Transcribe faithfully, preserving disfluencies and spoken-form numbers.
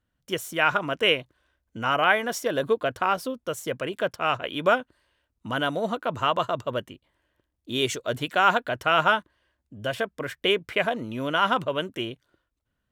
इत्यस्याः मते नारायणस्य लघुकथासु तस्य परिकथाः इव मनमोहकभावः भवति, येषु अधिकाः कथाः दशपृष्ठेभ्यः न्यूनाः भवन्ति।